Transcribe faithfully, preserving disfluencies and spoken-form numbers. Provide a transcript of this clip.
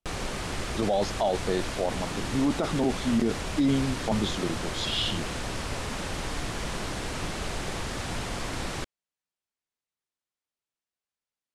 Zoals altijd vormen de nieuwe technologieën één van de sleutels hier.